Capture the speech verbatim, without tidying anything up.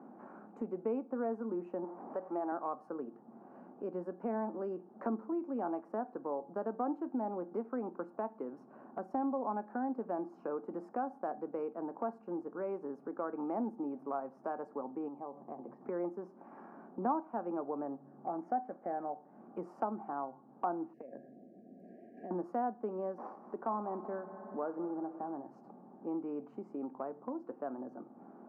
to debate the resolution that men are obsolete. It is apparently completely unacceptable that a bunch of men with differing perspectives assemble on a current events show to discuss that debate and the questions it raises regarding men's needs, lives, status, well-being, health, and experiences. Not having a woman on such a panel is somehow unfair. And the sad thing is, the commenter wasn't even a feminist. Indeed, she seemed quite opposed to feminism.